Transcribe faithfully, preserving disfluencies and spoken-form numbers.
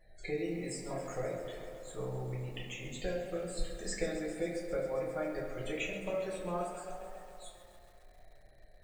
Scaling is not correct, so we need to change that first. This can be fixed by modifying the projection for this mask.